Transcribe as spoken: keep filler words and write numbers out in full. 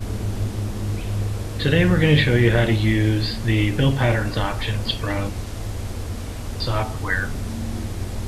Today we're going to show you how to use the Build Patterns options from software